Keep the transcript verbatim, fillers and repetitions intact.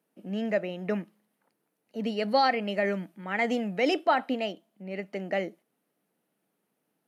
நீங்க வேண்டும். இது எவ்வாறு நிகழும்? மனதின் வெளிப்பாட்டினை நிறுத்துங்கள்.